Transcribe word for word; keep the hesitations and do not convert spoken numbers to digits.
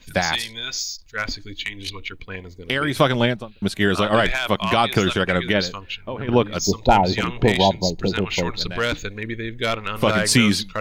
that. Seeing this drastically changes what your plan is going to be. Ares fucking lands on Themyscira. Is like, uh, all right, fucking God killer shit, I gotta get it. Oh, hey, look. Sometimes young patients present with shortness of breath, and maybe they've got an undiagnosed